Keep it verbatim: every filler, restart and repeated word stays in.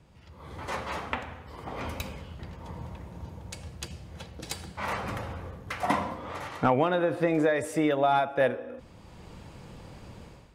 Now, one of the things I see a lot that